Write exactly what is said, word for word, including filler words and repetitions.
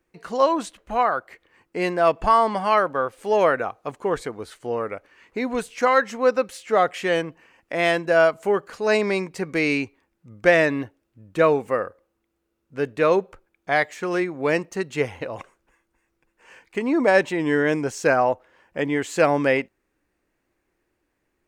closed park in uh, Palm Harbor, Florida. Of course it was Florida. He was charged with obstruction and uh, for claiming to be Ben Dover. The dope actually went to jail. Can you imagine you're in the cell and your cellmate